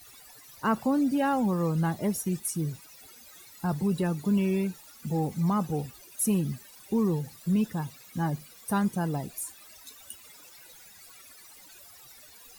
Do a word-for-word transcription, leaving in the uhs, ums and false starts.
Akụ ndị a hụrụ na F C T Abuja gụnyere bụ marble, tin, uro, mica na tantalite.